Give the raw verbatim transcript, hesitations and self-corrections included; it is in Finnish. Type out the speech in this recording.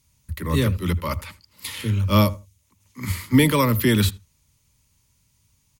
ylipäätään. Kyllä. Uh, minkälainen fiilis